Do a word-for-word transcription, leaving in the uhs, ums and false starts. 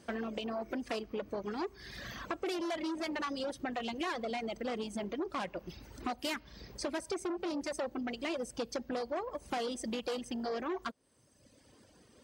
பண்ணணும் அப்படின்னா ஓப்பன் ஃபைல்குள்ள போகணும். அப்படி இல்லை ரீசெண்டாக நம்ம யூஸ் பண்றோம் இல்லைங்களா, அதெல்லாம் இந்த இடத்துல ரீசென்ட்னு காட்டும். Okay, so first simple inches open பண்ணிக்கலாம். இது ஸ்கெட்சப் லோகோ, ஃபைல்ஸ் டீடைல்ஸ் இங்க வரும்.